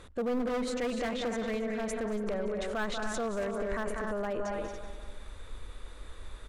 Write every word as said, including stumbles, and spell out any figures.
The wind blew straight dashes of rain across the window, which flashed silver as they passed through the light.